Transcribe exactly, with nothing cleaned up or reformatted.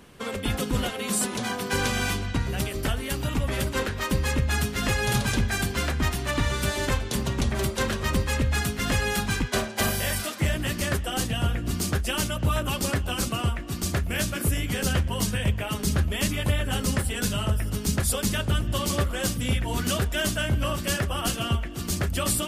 Son ya tanto los recibos los que tengo que pagar. Yo soy